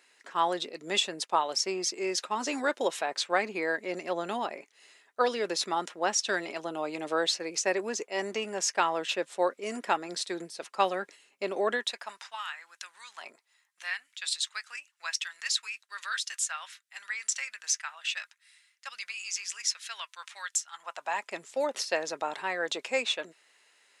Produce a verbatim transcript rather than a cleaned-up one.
college admissions policies is causing ripple effects right here in Illinois. Earlier this month, Western Illinois University said it was ending a scholarship for incoming students of color in order to comply with the ruling. Then, just as quickly, Western this week reversed itself and reinstated the scholarship. W B E Z's Lisa Phillip reports on what the back and forth says about higher education.